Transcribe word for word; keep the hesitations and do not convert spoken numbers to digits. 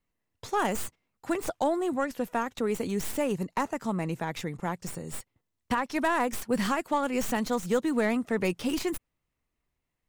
Plus, Quince only works with factories that use safe and ethical manufacturing practices. Pack your bags with high-quality essentials you'll be wearing for vacations.